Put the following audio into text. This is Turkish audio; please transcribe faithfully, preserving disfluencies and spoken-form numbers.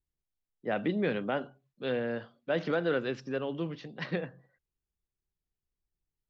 Ya bilmiyorum ben, e, belki ben de biraz eskiden olduğum için